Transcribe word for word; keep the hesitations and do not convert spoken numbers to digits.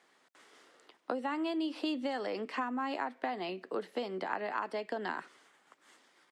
Oedd angen i chi ddilyn camau arbennig wrth fynd ar yr adeg yna.